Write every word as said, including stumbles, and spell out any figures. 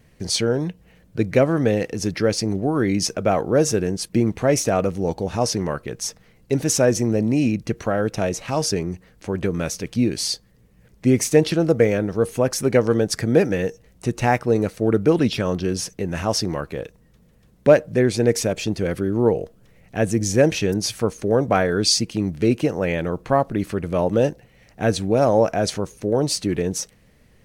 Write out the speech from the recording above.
concern, the government is addressing worries about residents being priced out of local housing markets, emphasizing the need to prioritize housing for domestic use. The extension of the ban reflects the government's commitment to tackling affordability challenges in the housing market. But there's an exception to every rule, as exemptions for foreign buyers seeking vacant land or property for development, as well as for foreign students